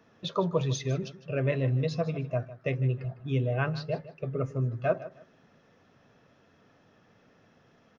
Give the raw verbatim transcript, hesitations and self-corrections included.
Les composicions revelen més habilitat tècnica i elegància que profunditat.